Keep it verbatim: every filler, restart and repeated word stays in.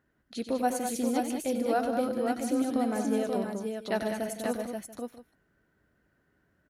Ĝi povas esti nek Eduardo nek sinjoro Maziero, ĉar estas tro.